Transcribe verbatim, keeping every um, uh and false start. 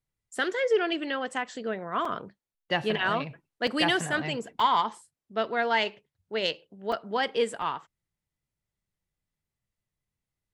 sometimes we don't even know what's actually going wrong. Definitely. You know, like we Definitely. know something's off, but we're like, wait, what, what is off?